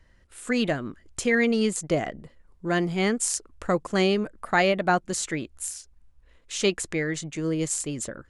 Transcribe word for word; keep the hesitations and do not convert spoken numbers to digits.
Freedom, tyranny's dead. Run hence, proclaim, cry it about the streets. Shakespeare's Julius Caesar.